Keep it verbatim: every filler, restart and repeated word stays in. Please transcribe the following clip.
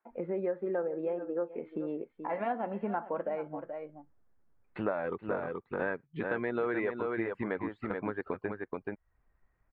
Ese yo sí lo vería y digo que sí, al menos a mí sí me aporta eso. Claro, claro, claro. Yo también lo vería porque sí me gusta cómo se contenta.